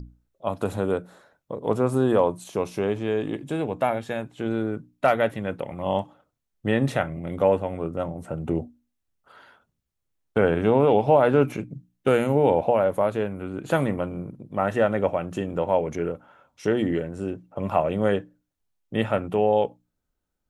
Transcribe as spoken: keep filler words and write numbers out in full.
哦，对对对，我我就是有有学一些，就是我大概现在就是大概听得懂，然后勉强能沟通的这种程度。对，因为我后来就觉，对，因为我后来发现，就是像你们马来西亚那个环境的话，我觉得学语言是很好，因为你很多。